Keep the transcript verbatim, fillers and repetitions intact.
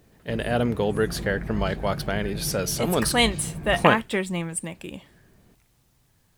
And Adam Goldberg's character Mike walks by and he just says, "Someone's it's Clint. The Clint. Actor's name is Nicky."